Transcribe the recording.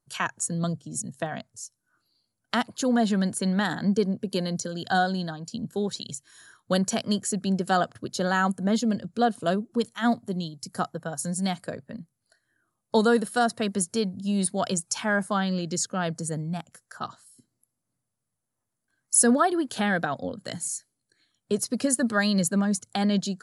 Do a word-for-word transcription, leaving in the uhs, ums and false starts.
cats and monkeys and ferrets. Actual measurements in man didn't begin until the early nineteen forties, when techniques had been developed which allowed the measurement of blood flow without the need to cut the person's neck open. Although the first papers did use what is terrifyingly described as a neck cuff. So why do we care about all of this? It's because the brain is the most energy